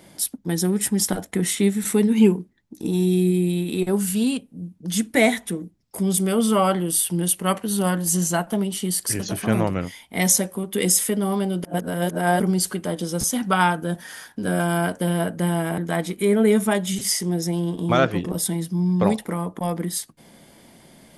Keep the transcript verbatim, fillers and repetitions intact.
mas o último estado que eu estive foi no Rio. E eu vi de perto, com os meus olhos, meus próprios olhos, exatamente isso que você está Esse falando. fenômeno. Essa, cultu- esse fenômeno da, da, da promiscuidade exacerbada, da, da, da realidade elevadíssimas em, em Maravilha. populações muito Pronto. pró- pobres.